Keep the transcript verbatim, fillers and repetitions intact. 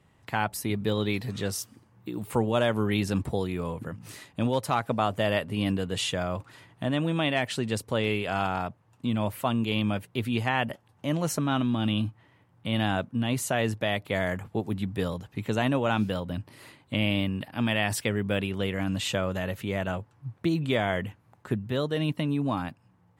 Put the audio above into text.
cops the ability to just, for whatever reason, pull you over. And we'll talk about that at the end of the show. And then we might actually just play, uh, you know, a fun game of if you had endless amount of money in a nice-sized backyard, what would you build? Because I know what I'm building. And I might ask everybody later on the show that if you had a big yard, could build anything you want,